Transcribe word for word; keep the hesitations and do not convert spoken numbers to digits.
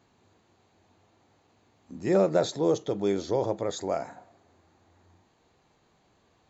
дело дошло чтобы изжога прошла